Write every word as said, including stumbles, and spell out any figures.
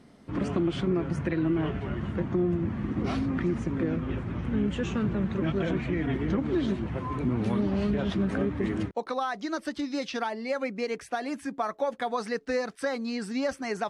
Просто машина обстрелянная, поэтому, в принципе... Ну, ничего, что он там труп лежит. Труп лежит? Ну, он, ну, он же накрытый. Около одиннадцати вечера левый берег столицы, парковка возле ТРЦ. Неизвестные из